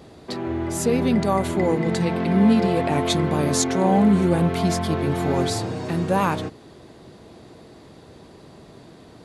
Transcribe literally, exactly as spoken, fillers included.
Saving Darfur will take immediate action by a strong U N peacekeeping force, and that